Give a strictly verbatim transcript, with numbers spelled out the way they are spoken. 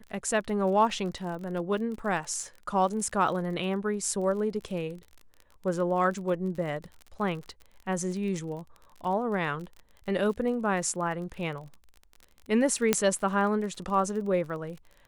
excepting a washing tub and a wooden press, called in Scotland an ambry, sorely decayed, was a large wooden bed, planked, as is usual, all around, and opening by a sliding panel. In this recess the Highlanders deposited Waverley,